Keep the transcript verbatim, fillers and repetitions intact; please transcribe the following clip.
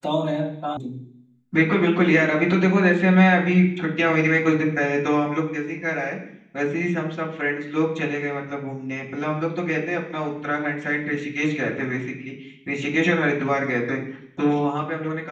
बिल्कुल बिल्कुल यार, अभी तो देखो जैसे मैं अभी छुट्टियां हुई थी मैं कुछ दिन पहले, तो हम लोग जैसे ही घर आए वैसे ही हम सब फ्रेंड्स लोग चले गए मतलब घूमने। मतलब हम लोग तो गए थे अपना उत्तराखंड साइड, ऋषिकेश गए थे बेसिकली। ऋषिकेश और हरिद्वार गए थे। तो वहां पे हम लोगों ने